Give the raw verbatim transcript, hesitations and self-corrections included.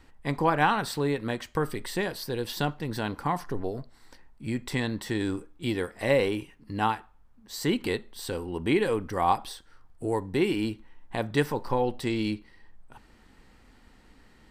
And quite honestly, it makes perfect sense that if something's uncomfortable, you tend to either A, not seek it, so libido drops, or B, have difficulty